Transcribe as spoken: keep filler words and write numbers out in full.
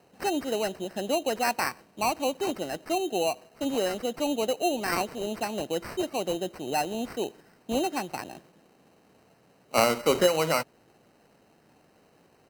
政治的问题，很多国家把矛头对准了中国，甚至有人说中国的雾霾是影响美国气候的一个主要因素。您的看法呢？呃，首先我想